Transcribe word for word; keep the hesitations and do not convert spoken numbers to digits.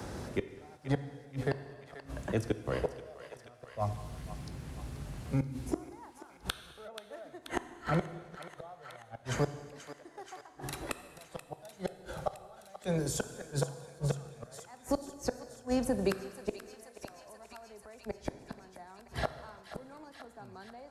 It's good for you. It's good for you. Really good. I mean, leaves at the beginning.